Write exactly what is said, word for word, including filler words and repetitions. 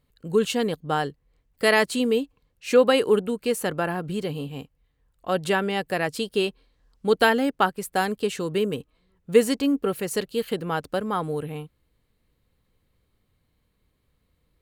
گلشن اقبال کراچی میں شعبہ اردو کے سربراہ بھی رہے ہیں اور جامعہ کراچی کے مطالعہ پاکستان کے شعبے میں وزٹنگ پروفیسر کی خدمات پر مامور ہیں ۔